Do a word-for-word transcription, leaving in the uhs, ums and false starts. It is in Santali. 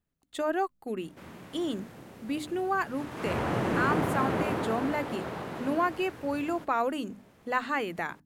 ᱪᱚᱨᱚᱠ ᱠᱩᱲᱤ, ᱤᱧ ᱵᱤᱥᱱᱩᱣᱟᱜ ᱨᱩᱯᱛᱮ ᱟᱢ ᱥᱟᱶᱛᱮ ᱡᱚᱢ ᱞᱟᱹᱜᱤᱫ ᱱᱚᱶᱟ ᱜᱮ ᱯᱳᱭᱞᱳ ᱯᱟᱹᱣᱲᱤᱧ ᱞᱟᱦᱟ ᱮᱫᱟ ᱾